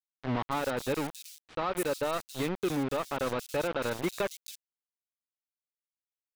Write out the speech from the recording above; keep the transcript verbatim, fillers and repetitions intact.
ಮಹಾರಾಜರು ಸಾವಿರದ ಎಂಟುನೂರ ಅರವತ್ತೆರಡರಲ್ಲಿ ಕಟ್